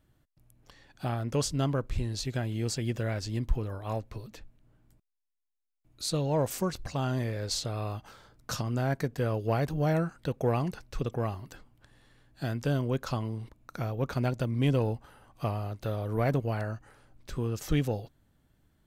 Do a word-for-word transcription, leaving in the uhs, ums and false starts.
And those number pins you can use either as input or output. So our first plan is uh, connect the white wire, the ground, to the ground. And then we, con uh, we connect the middle, uh, the red wire, to the three volt.